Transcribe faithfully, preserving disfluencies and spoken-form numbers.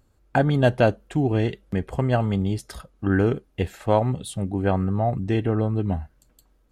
Aminata Touré est Première ministre le et forme son gouvernement dès le lendemain.